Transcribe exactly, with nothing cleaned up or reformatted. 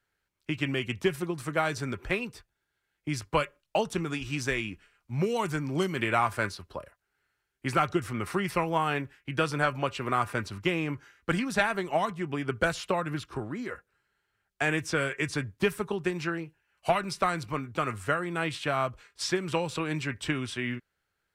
He can make it difficult for guys in the paint. He's but ultimately he's a more than limited offensive player. He's not good from the free throw line. He doesn't have much of an offensive game, but he was having arguably the best start of his career. And it's a it's a difficult injury. Hartenstein's been, done a very nice job. Sims also injured too, so you